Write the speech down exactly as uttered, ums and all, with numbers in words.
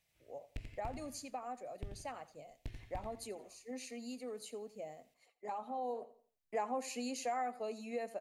然后六七八主要就是夏天，然后九十十一就是秋天，然后然后十一十二和一月份